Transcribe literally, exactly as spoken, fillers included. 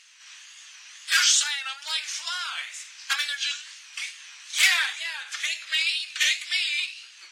They're saying I'm like flies. I mean, they're just, yeah, yeah, pick me, pick me.